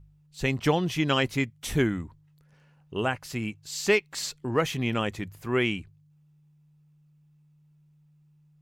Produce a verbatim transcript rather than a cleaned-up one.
St John's United two, Laxey six, Russian United three.